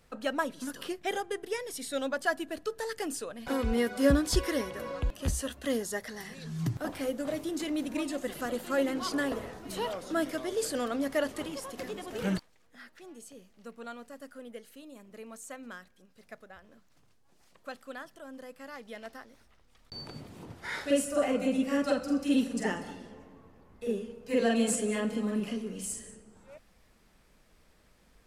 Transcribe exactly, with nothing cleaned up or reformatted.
abbia mai visto. Ma che? E Rob e Brienne si sono baciati per tutta la canzone. Oh mio Dio, non ci credo. Che sorpresa, Claire. Ok, dovrei tingermi di grigio per fare Fräulein Schneider. Certo. Ma i capelli sono la mia caratteristica. Che devo dire? Ah, quindi sì, dopo la nuotata con i delfini andremo a Saint Martin per Capodanno. Qualcun altro andrà ai Caraibi a Natale? Questo è dedicato a tutti i rifugiati. E per la mia insegnante Monica Lewis.